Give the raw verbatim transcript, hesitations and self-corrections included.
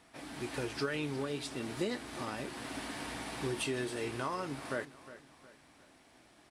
because drain waste in vent pipe, which is a non